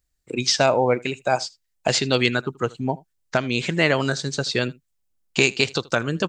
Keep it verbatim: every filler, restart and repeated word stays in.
risa o ver que le estás haciendo bien a tu prójimo, también genera una sensación que, que es totalmente